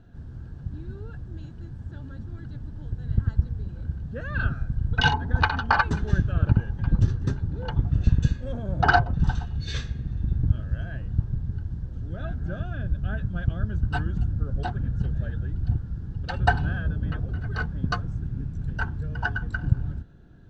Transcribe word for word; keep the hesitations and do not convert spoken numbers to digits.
You made this so much more difficult than it had to be. Yeah! I got two money's worth out of it. Oh. Alright. Well done! I, my arm is bruised for holding it so tightly. But other than that, I mean, it wasn't pretty painless.